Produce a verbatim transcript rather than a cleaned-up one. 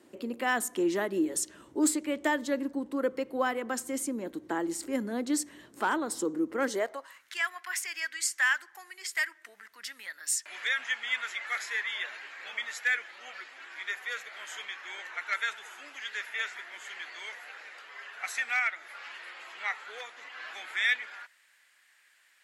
técnicas queijarias. O secretário de Agricultura, Pecuária e Abastecimento, Thales Fernandes, fala sobre o projeto, que é uma parceria do Estado com o Ministério Público de Minas. O governo de Minas, em parceria com o Ministério Público em Defesa do Consumidor, através do Fundo de Defesa do Consumidor, assinaram um acordo, um convênio,